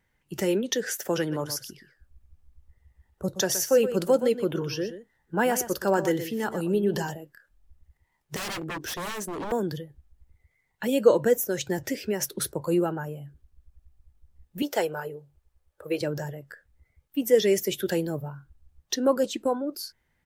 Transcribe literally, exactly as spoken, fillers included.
i tajemniczych stworzeń morskich. Podczas swojej podwodnej podróży Maja spotkała delfina o imieniu Darek. Darek był przyjazny i mądry, a jego obecność natychmiast uspokoiła Maję. Witaj, Maju, powiedział Darek. Widzę, że jesteś tutaj nowa. Czy mogę ci pomóc?